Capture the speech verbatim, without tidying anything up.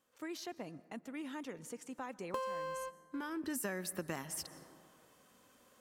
free shipping, and three hundred sixty-five day returns. Mom deserves the best.